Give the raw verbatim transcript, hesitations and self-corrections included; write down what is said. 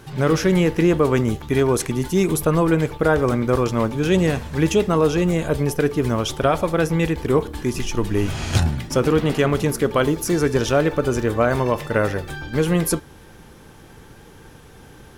Нарушение требований к перевозке детей, установленных правилами дорожного движения, влечет наложение административного штрафа в размере трёх тысяч рублей. Сотрудники Омутинской полиции задержали подозреваемого в краже. Межмуниципальный